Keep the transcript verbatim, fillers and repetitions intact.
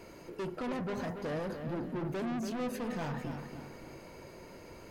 et collaborateur de Gaudenzio Ferrari.